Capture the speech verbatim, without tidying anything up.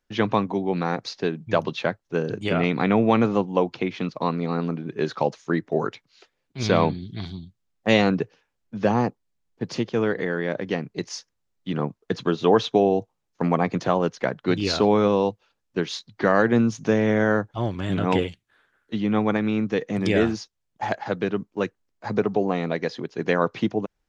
jump on Google Maps to double check the, yeah. the name. I know one of the locations on the island is called Freeport. So, mm-hmm. and that particular area, again, it's, you know, it's resourceful. From what I can tell, it's got good yeah. soil. There's gardens there. Oh man, you know, okay. You know what I mean? The, and it yeah. is ha- habitable, like habitable land, I guess you would say. There are people